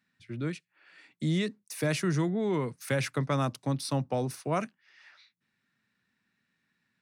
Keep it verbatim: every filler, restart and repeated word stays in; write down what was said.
Os dois. E fecha o jogo, fecha o campeonato contra o São Paulo fora.